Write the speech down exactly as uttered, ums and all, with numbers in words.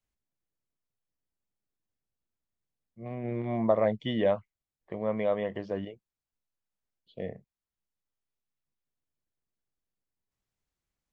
Mm, Barranquilla. Tengo una amiga mía que es de allí. Sí.